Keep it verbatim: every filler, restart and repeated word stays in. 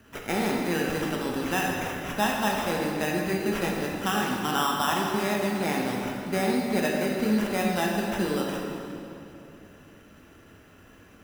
And irresistible dessert. Start by saving thirty-three percent this time on all body care and candles. Then get a fifteen step bunch of tulips.